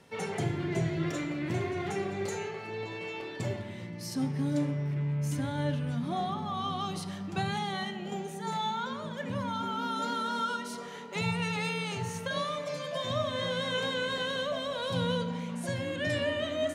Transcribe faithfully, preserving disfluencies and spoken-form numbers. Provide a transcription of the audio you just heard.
Sokak sarhoş, ben sarhoş, İstanbul